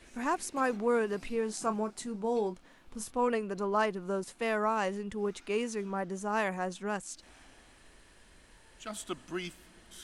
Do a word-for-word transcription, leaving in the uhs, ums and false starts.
Perhaps my word appears somewhat too bold, postponing the delight of those fair eyes into which gazing my desire has rest. Just a brief